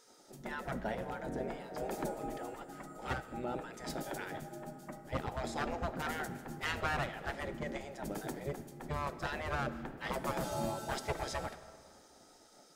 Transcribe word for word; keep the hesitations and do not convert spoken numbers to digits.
त्यहाँबाट ढाइबाट चाहिँ नि यहाँ जुन भन्ने ठाउँमा मान्छे सजेर आयो है। अब सर्नुको कारण त्यहाँ गएर हेर्दाखेरि के देखिन्छ भन्दाखेरि त्यो जहाँनिर आएको बस्ती बसेको